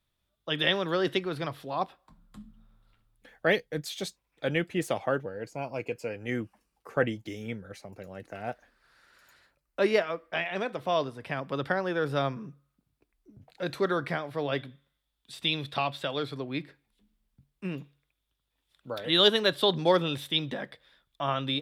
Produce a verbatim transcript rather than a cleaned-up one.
Like, did anyone really think it was going to flop? Right? It's just a new piece of hardware. It's not like it's a new cruddy game or something like that. Oh, uh, yeah. I, I meant to follow this account, but apparently there's um a Twitter account for, like, Steam's top sellers for the week. Mm. Right. The only thing that sold more than the Steam Deck on the